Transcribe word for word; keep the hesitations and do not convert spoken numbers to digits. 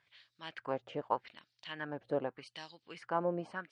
მათ გვერდში ყოფნა, თანამებრძოლების დაღუპვის გამო მის ამ